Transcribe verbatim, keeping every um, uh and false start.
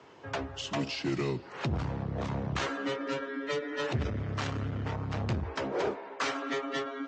Switch it up.